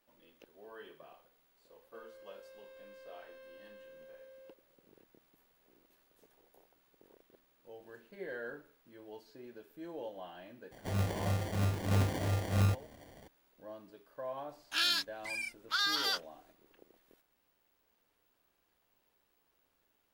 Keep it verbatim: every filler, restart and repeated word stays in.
No need to worry about it. So first let's look inside the engine bay. Over here you will see the fuel line that comes off, runs across and down to the fuel line.